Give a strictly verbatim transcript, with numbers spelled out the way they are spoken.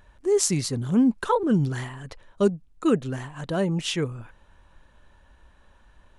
This is an uncommon lad, a good lad, I'm sure."